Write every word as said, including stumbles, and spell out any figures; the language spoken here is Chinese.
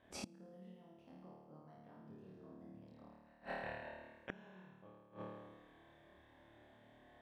情歌都是那种舔狗歌嘛，你知道吗？舔狗能舔狗。